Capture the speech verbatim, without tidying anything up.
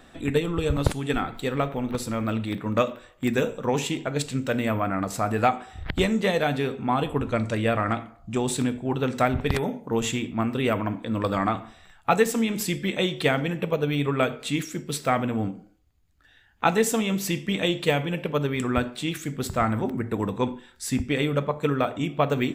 ഇടയുള്ളൂ എന്ന സൂചന കേരള കോൺഗ്രസിന് നൽകിയിട്ടുണ്ട്. ഇത് റോഷി അഗസ്റ്റിൻ തന്നെയാവാനാണ് സാധ്യത. എൻ ജയരാജ് മാറിക്കൊടുക്കാൻ തയ്യാറാണ്. ജോസിന് കൂടുതൽ താൽപര്യവും റോഷി മന്ത്രിയാവണം എന്നുള്ളതാണ്. അതേസമയം C P I cabinet പദവിയിലുള്ള chief whip സ്ഥാപനവും അതേസമയം C P I cabinet പദവിയിലുള്ള chief whip സ്ഥാനവും വിട്ടുകൊടുക്കും. സി പി ഐയുടെ പക്കലുള്ള ഈ പദവി